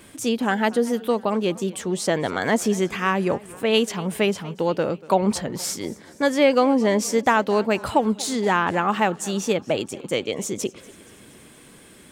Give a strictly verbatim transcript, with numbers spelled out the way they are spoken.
集团它就是做光碟机出身的嘛，那其实它有非常非常多的工程师，那这些工程师大多会控制啊，然后还有机械背景这件事情。